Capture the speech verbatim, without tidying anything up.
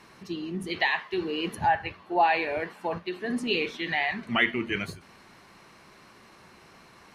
genes it activates are required for differentiation and mitogenesis.